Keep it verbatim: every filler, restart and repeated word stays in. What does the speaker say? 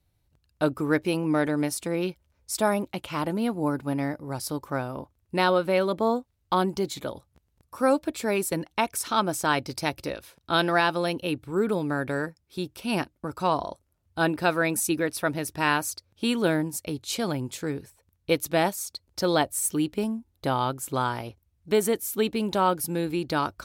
A gripping murder mystery starring Academy Award winner Russell Crowe. Now available on digital. Crowe portrays an ex-homicide detective unraveling a brutal murder he can't recall. Uncovering secrets from his past, he learns a chilling truth. It's best to let sleeping dogs lie. Visit sleeping dogs movie dot com.